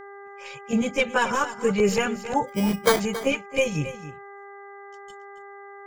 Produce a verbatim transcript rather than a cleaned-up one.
Il n'était pas rare que des impôts n'aient pas été payés.